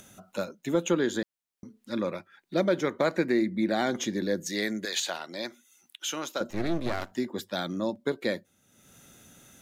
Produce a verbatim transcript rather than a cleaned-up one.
Ti faccio l'esempio. Allora, la maggior parte dei bilanci delle aziende sane sono stati rinviati quest'anno perché